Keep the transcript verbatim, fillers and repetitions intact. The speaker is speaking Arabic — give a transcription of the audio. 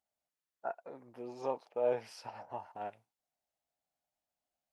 أ بالضبط أيوه الصراحة.